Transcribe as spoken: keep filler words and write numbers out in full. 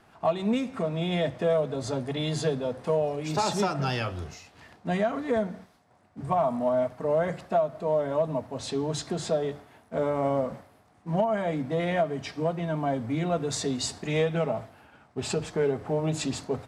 Ali niko nije teo da zagrize da to... Šta sad najavljuš? Najavljujem dva moja projekta, to je odmah poslije Uskrsa. Moja ideja već godinama je bila da se iz Prijedora u Srpskoj Republici ispod